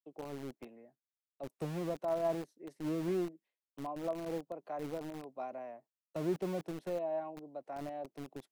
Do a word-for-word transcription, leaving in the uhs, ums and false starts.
Alcohol भी P लिया। अब तुम ही बताओ यार इस इस ये भी मामला मेरे ऊपर कारीगर नहीं हो पा रहा है, तभी तो मैं तुमसे आया हूँ कि बताने यार तुम कुछ